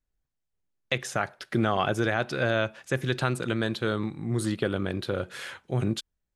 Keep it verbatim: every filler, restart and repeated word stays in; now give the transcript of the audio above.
Exakt, genau. Also der hat äh, sehr viele Tanzelemente, Musikelemente und